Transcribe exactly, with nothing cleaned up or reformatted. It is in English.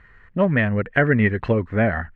No man would ever need a cloak there.